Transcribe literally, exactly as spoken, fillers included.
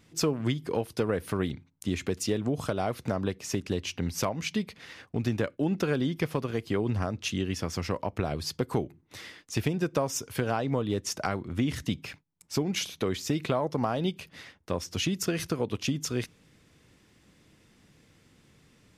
Zur Week of the Referee. Die spezielle Woche läuft nämlich seit letztem Samstag und in der unteren Liga der Region haben die Schiris also schon Applaus bekommen. Sie finden das für einmal jetzt auch wichtig. Sonst da ist sehr klar der Meinung, dass der Schiedsrichter oder die Schiedsrichter